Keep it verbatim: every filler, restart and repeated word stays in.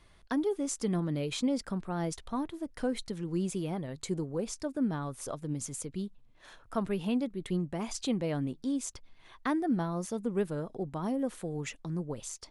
Under this denomination is comprised part of the coast of Louisiana to the west of the mouths of the Mississippi, comprehended between Bastion Bay on the east and the mouths of the river or Bayou Laforge on the west.